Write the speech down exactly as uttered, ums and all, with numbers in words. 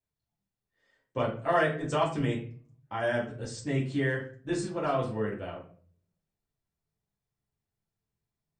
But all right, it's off to me. I have a snake here. This is what I was worried about.